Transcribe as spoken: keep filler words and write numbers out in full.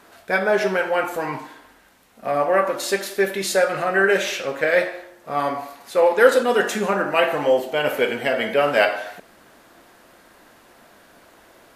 That measurement went from, uh, we're up at six fifty, seven hundred-ish, okay? Um, so there's another two hundred micromoles benefit in having done that.